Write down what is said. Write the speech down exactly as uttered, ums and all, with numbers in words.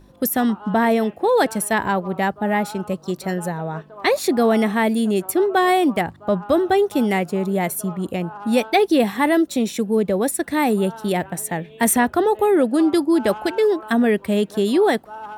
kusan bayan kowace sa'a guda farashin take canzawa. An shiga wani hali ne tun bayan da Babban Bankin Najeriya C B N ya ɗage haramcin shigo da wasu kayayyaki a ƙasar a sakamakon rugundugu da kuɗin Amurka yake yi wa